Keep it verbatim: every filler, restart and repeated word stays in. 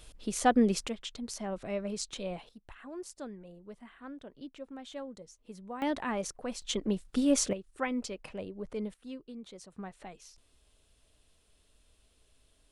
He suddenly stretched himself over his chair. He pounced on me with a hand on each of my shoulders. His wild eyes questioned me fiercely, frantically, within a few inches of my face.